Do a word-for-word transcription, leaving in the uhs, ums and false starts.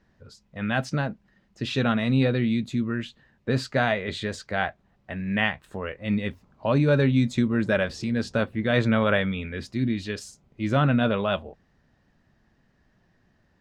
And that's not to shit on any other YouTubers. This guy has just got a knack for it. And if all you other YouTubers that have seen his stuff, you guys know what I mean. This dude is just, he's on another level.